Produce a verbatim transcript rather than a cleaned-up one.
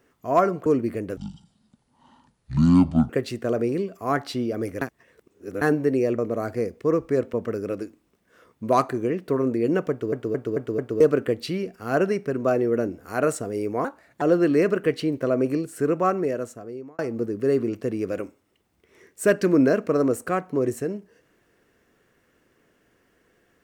ஆளும் தோல்வி கண்டது. கட்சி தலைமையில் ஆட்சி அமைகிறார். ஆந்தனி அல்பமராக பொறுப்பேற்படுகிறது. வாக்குகள் தொடர்ந்து எண்ணப்பட்டு வட்டு வட்டு வட்டு வட்டு லேபர் கட்சி அறுதி பெரும்பான்மையுடன் அரசு அமையுமா அல்லது லேபர் கட்சியின் தலைமையில் சிறுபான்மை அரசு அமையுமா என்பது விரைவில் தெரிய வரும். சற்று முன்னர் பிரதமர் ஸ்காட் மோரிசன்